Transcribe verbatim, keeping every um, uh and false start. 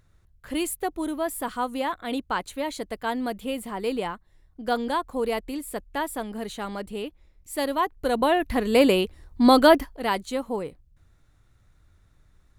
ख्रिस्तपूर्व सहाव्या आणि पाचव्या शतकांमध्ये झालेल्या गंगा खोऱ्यातील सत्तासंघर्षामध्ये सर्वात प्रबळ ठरलेले मगध राज्य होय.